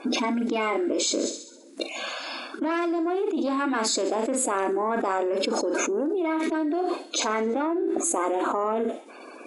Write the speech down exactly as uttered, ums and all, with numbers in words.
کمی گرم بشه. معلمای دیگه هم از شدت سرما در لاک خود فرو میرفتند و چندان سر حال